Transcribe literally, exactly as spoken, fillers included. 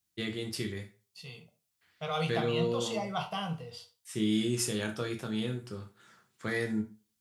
y aquí en Chile. Sí. Pero avistamientos sí hay Pero bastantes. sí, sí hay harto avistamiento. Pueden.